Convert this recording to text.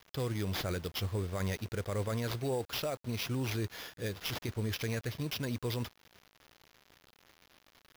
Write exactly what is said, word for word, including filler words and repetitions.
laboratorium, sale do przechowywania i preparowania zwłok, szatnie, śluzy, wszystkie pomieszczenia techniczne i porządkowe